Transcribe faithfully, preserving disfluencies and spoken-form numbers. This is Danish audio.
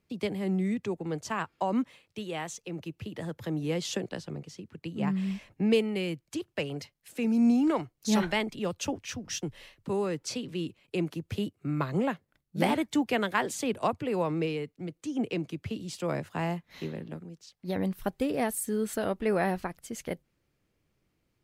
i den her nye dokumentar om D R's M G P, der havde premiere i søndag, som man kan se på D R. Mm. Men øh, dit band, Femininum, ja. som vandt i år to tusind på øh, T V M G P, mangler. Hvad ja. er det, du generelt set oplever med, med din M G P-historie fra Eva Lockmitz? Jamen, fra D R's side, så oplever jeg faktisk, at